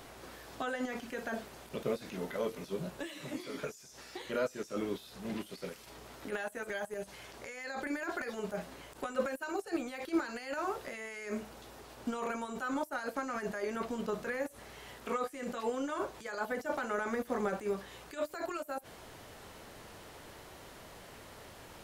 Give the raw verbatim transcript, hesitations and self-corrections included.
Hola, Iñaki, ¿qué tal? No te has equivocado de persona. Muchas gracias. Gracias, saludos. Un gusto estar aquí. Gracias, gracias. Eh, la primera pregunta. Cuando pensamos en Iñaki Manero, eh, nos remontamos a Alfa noventa y uno punto tres, Rock ciento uno y a la fecha Panorama Informativo. ¿Qué obstáculos has